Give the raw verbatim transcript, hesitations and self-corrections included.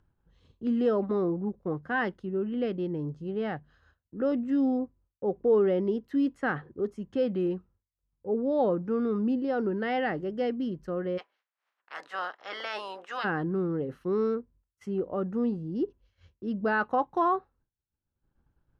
ilé ọmọ òrukàn káàkiri orílẹ̀-èdè Nàìjíríà. Lójú òpó rẹ̀ ní Twitter ló ti kéde owó ọ̀ọ́dúnrún mílíọ̀nù náírà gẹ́gẹ́ bí ìtọrẹ àjọ ẹlẹ́yinjú àánú rẹ̀ fún ti ọdún yìí. Ìgbà àkọ́kọ́